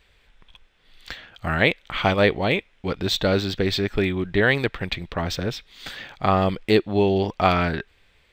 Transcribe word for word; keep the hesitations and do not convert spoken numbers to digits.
All right, highlight white. What this does is basically during the printing process, um, it will uh,